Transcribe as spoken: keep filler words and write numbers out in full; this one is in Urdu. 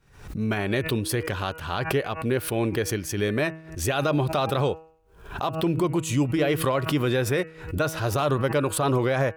میں نے تم سے کہا تھا کہ اپنے فون کے سلسلے میں زیادہ محتاط رہو۔ اب تم کو کچھ یو پی آئی فراڈ کی وجہ سے دس ہزار روپے کا نقصان ہو گیا ہے۔